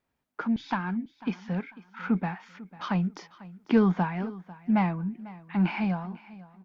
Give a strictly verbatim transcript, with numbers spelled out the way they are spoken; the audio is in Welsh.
Cwm Llan, Uthr, Rhywbeth, Paent, Gulddail, Mewn, Angheuol.